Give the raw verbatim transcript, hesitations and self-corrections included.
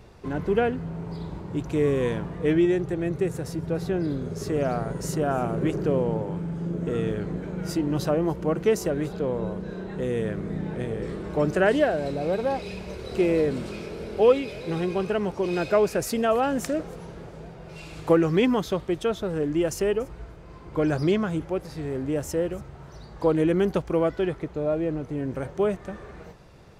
natural y que evidentemente esta situación se ha, se ha visto, eh, si no sabemos por qué, se ha visto eh, eh, contrariada. La verdad que hoy nos encontramos con una causa sin avance, con los mismos sospechosos del día cero, con las mismas hipótesis del día cero, con elementos probatorios que todavía no tienen respuesta.